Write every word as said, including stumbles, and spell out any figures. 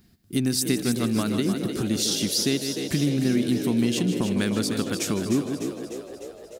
In a statement on Monday, the police chief said preliminary information from members of the patrol group